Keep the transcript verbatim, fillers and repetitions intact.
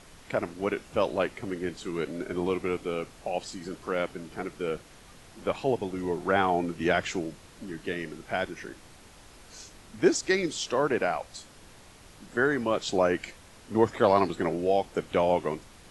kind of what it felt like coming into it, and, and a little bit of the off-season prep, and kind of the the hullabaloo around the actual you know, game and the pageantry. This game started out very much like North Carolina was going to walk the dog on